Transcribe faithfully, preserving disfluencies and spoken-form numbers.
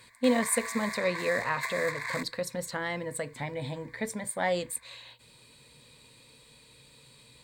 you know, six months or a year after it comes Christmas time and it's like time to hang Christmas lights,